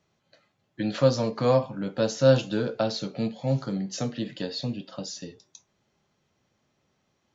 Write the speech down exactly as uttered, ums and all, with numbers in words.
Une fois encore, le passage de à se comprend comme une simplification du tracé.